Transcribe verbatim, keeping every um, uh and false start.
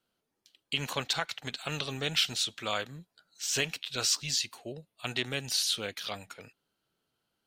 In Kontakt mit anderen Menschen zu bleiben, senkt das Risiko, an Demenz zu erkranken.